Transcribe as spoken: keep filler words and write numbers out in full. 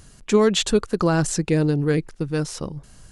George took the glass again and raked the vessel.